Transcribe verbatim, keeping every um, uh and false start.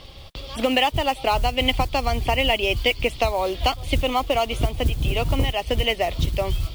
Sgomberata la strada, venne fatto avanzare l'ariete, che stavolta si fermò però a distanza di tiro come il resto dell'esercito.